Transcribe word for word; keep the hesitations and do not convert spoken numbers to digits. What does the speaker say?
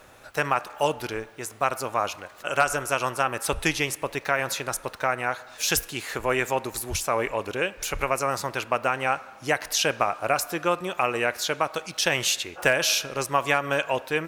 Temat Odry jest bardzo ważny. Razem zarządzamy co tydzień, spotykając się na spotkaniach wszystkich wojewodów wzdłuż całej Odry. Przeprowadzane są też badania, jak trzeba raz w tygodniu, ale jak trzeba to i częściej. Też rozmawiamy o tym,